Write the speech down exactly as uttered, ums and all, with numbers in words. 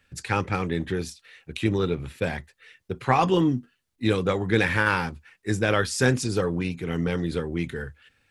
It's compound interest, a cumulative effect. The problem, you know, that we're going to have is that our senses are weak and our memories are weaker.